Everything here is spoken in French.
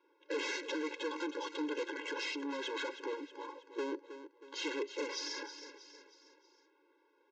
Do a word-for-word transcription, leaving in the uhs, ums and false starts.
est un vecteur important de la culture chinoise au Japon, au S.